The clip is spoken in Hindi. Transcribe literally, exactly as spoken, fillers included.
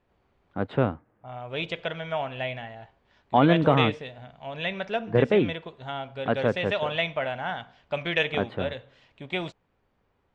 अच्छा। हाँ वही चक्कर में मैं ऑनलाइन आया, क्योंकि मैं ऑनलाइन थोड़े कहाँ? से ऑनलाइन मतलब घर पे जैसे ही? मेरे को हाँ घर अच्छा घर से अच्छा ऐसे अच्छा। ऑनलाइन पढ़ा ना, कंप्यूटर के अच्छा। ऊपर, क्योंकि